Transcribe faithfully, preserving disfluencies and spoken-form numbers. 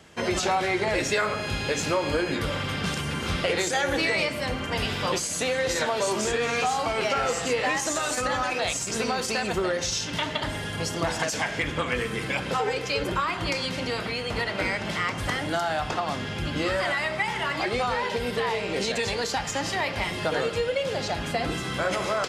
Happy Charlie again. It's, young, it's not moody though. It it's everything. Serious and plenty folk. It's serious, yeah, the most moody. Both, yes. He's the most everything. He's the most everything. He's the most everything. All right, James, I hear you can do a really good American accent. No, I can't. You yeah. can. I read it on your website. Can you do an English Can you do an English accent? Sure I can. Can you do an English accent? I don't know.